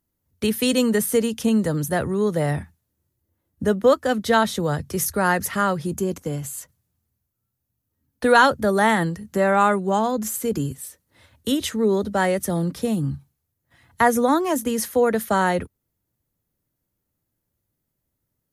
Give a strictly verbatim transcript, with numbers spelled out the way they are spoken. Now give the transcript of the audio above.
defeating the city kingdoms that rule there. The book of Joshua describes how he did this. Throughout the land there are walled cities, each ruled by its own king. As long as these fortified